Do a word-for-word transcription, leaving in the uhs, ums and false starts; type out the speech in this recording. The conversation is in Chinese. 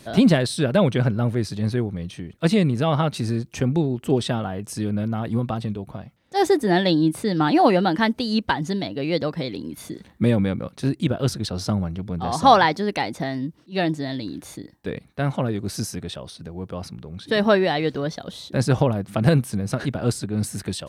听起来是啊，但我觉得很浪费时间，所以我没去。而且你知道他其实全部做下来只有能拿一万八千多块。这是只能领一次吗？因为我原本看第一版是每个月都可以领一次。没有没有没有，就是一百二十个小时上完就不能再上、哦、后来就是改成一个人只能领一次。对，但后来有个四十个小时的，我也不知道什么东西，所以会越来越多小时。但是后来反正只能上一百二十跟四十个小